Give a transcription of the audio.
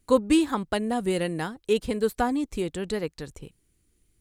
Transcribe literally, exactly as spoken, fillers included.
کُبّی ہمپنّا ویرنّا ایک ہندوستانی theatre director تھے۔